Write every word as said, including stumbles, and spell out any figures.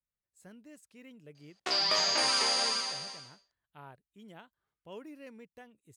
ᱥᱟᱸᱫᱮᱥ ᱠᱤᱨᱤᱧ ᱞᱟᱹᱜᱤᱫ ᱛᱟᱦᱮᱸ ᱠᱟᱱᱟ ᱟᱨ ᱤᱧᱟᱹᱜ ᱯᱟᱹᱣᱲᱤ ᱨᱮ ᱢᱤᱫᱴᱟᱝ